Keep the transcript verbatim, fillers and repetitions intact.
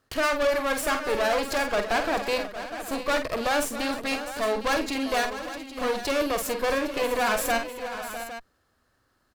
अठरा वयर वर्सां पिरायेच्या गटा खातीर फुकट लस दिवपी थौबल जिल्ल्यांत खंयचेंय लसीकरण केंद्र आसा?